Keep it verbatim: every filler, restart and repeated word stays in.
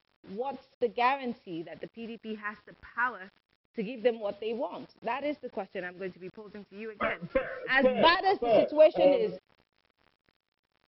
what's the guarantee that the P D P has the power to give them what they want? That is the question I'm going to be posing to you again. As bad as the situation is,